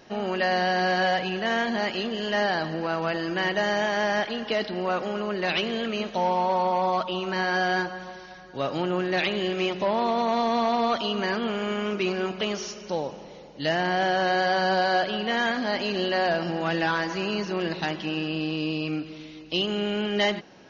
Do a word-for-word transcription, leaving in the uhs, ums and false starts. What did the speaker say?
لا إله إلا هو والملائكة وأولو العلم قائما وأولو العلم قائما بالقسط لا إله إلا هو العزيز الحكيم. إن